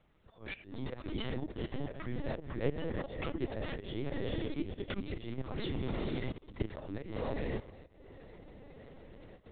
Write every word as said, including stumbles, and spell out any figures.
désormais